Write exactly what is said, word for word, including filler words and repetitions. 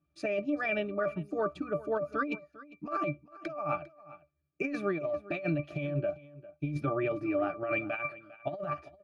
saying he ran anywhere from four two to four three. My God. Israel Abanikanda. He's the real deal at running back. All that